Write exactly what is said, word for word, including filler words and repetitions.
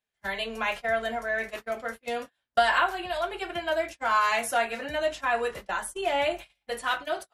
turning my Carolyn Herrera Good Girl perfume. But I was like, you know, let me give it another try. So I give it another try with Dossier. The top notes